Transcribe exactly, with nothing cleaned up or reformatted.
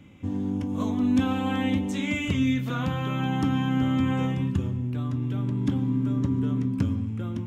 Oh, night divine.